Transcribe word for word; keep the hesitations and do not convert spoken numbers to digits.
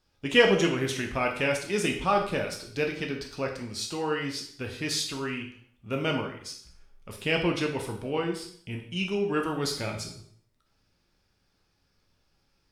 The Camp Ojibwa History Podcast is a podcast dedicated to collecting the stories, the history, the memories of Camp Ojibwa for Boys in Eagle River, Wisconsin.